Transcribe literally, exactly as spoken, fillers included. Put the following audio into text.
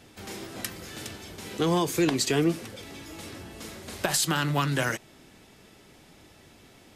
No hard feelings, Jamie. Best man won, Derek.